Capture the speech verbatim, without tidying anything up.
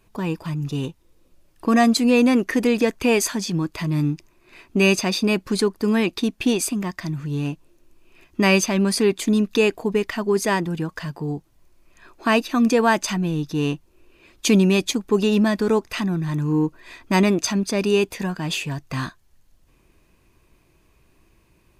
하나님과의 관계, 고난 중에는 그들 곁에 서지 못하는 내 자신의 부족 등을 깊이 생각한 후에 나의 잘못을 주님께 고백하고자 노력하고 화이트 형제와 자매에게 주님의 축복이 임하도록 탄원한 후 나는 잠자리에 들어가 쉬었다.